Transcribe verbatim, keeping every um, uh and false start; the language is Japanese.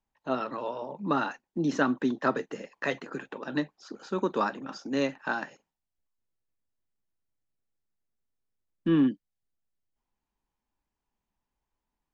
あの、まあ、に、さん品食べて帰ってくるとかね、そ、そういうことはありますね。はい。うん。